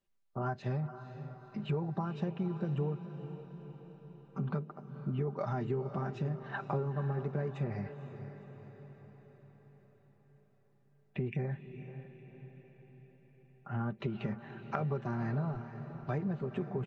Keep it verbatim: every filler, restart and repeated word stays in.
पांच है। योग पांच है कि उनका जोड़, उनका योग, हाँ योग पांच है और उनका मल्टीप्लाई छह है। ठीक है। हाँ ठीक है। अब बताना है ना। भाई मैं सोचू